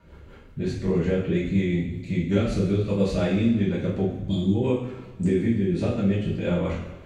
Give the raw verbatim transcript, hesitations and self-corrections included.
desse projeto aí que, que graças a Deus estava saindo e daqui a pouco pulou, devido exatamente, eu acho,